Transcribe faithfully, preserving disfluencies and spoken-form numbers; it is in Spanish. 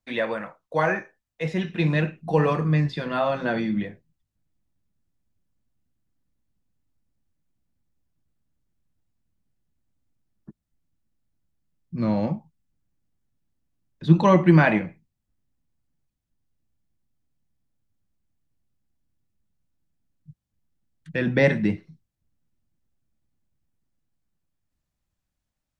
Biblia. Bueno, ¿cuál es el primer color mencionado en la Biblia? No, es un color primario. El verde.